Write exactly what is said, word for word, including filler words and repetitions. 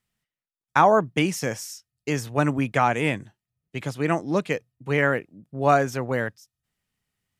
our basis is when we got in, because we don't look at where it was or where it's